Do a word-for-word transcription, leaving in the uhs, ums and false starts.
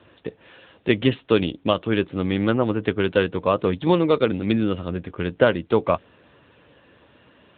で、でゲストに、まあ、トイレッツのみんなも出てくれたりとか、あと生き物係の水野さんが出てくれたりとか、